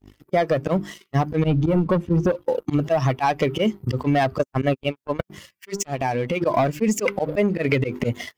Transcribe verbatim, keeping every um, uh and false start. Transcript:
क्या करता हूँ, यहाँ पे मैं गेम को फिर से मतलब हटा करके, देखो मैं आपका सामने गेम को मैं फिर से हटा रहा हूँ, ठीक है, और फिर से ओपन करके देखते हैं।